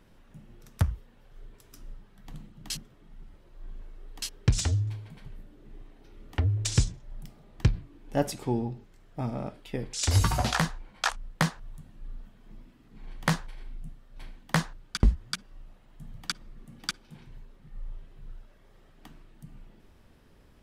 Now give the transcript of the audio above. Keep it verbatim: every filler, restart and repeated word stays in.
That's a cool uh, kick.